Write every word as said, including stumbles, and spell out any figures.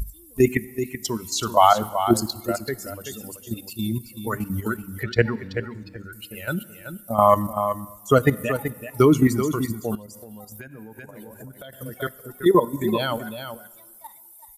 they could they could sort of survive physics and graphics as much as almost any team or any year contender contender contender can. Um, um, so I think that, so I think that those reasons first and foremost, then the local level, and the fact that like their payroll even now now.